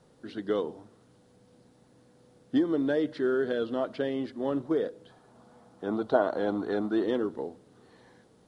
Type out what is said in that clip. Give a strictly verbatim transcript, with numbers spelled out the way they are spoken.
years ago. Human nature has not changed one whit in the time in, in the interval.